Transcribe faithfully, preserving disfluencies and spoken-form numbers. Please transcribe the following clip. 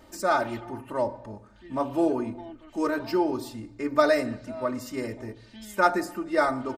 avversarie purtroppo, ma voi, coraggiosi e valenti quali siete, state studiando